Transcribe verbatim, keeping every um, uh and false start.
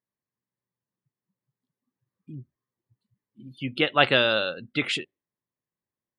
you get like a diction.